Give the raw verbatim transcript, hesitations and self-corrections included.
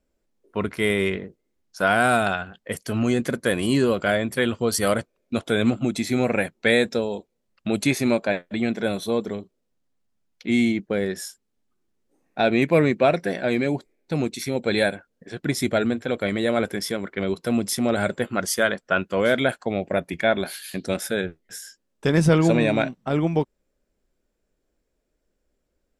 porque, o sea, esto es muy entretenido. Acá entre los boxeadores nos tenemos muchísimo respeto, muchísimo cariño entre nosotros. Y pues, a mí por mi parte, a mí me gusta muchísimo pelear. Eso es principalmente lo que a mí me llama la atención, porque me gustan muchísimo las artes marciales, tanto verlas como practicarlas. Entonces, ¿Tenés eso me llama. algún, algún